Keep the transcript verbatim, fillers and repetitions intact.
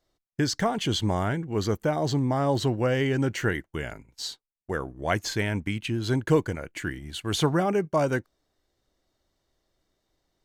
His conscious mind was a thousand miles away in the trade winds, where white sand beaches and coconut trees were surrounded by the